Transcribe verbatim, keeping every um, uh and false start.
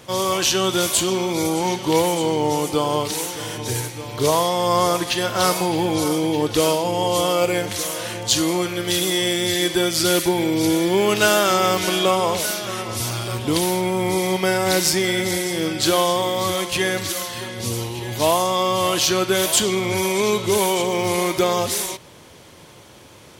شده تو گودار انگار که عمو داره جون میده زبونم لا معلومه از اینجا که موقع شده تو گودار